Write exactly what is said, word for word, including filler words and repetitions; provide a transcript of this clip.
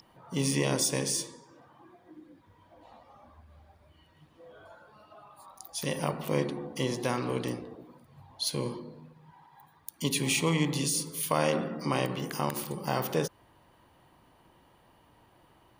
easy access. Say upload is downloading. So it will show you this file might be harmful. I have tested